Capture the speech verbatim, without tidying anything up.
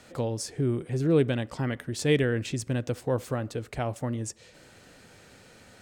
who has really been a climate crusader, and she's been at the forefront of California's